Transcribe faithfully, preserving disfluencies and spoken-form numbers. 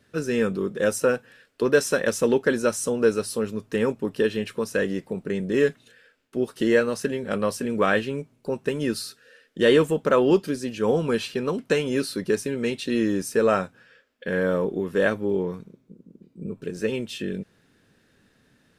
fazendo. Essa, toda essa, essa localização das ações no tempo que a gente consegue compreender, porque a nossa, lin- a nossa linguagem contém isso. E aí eu vou para outros idiomas que não tem isso, que é simplesmente, sei lá, é, o verbo no presente.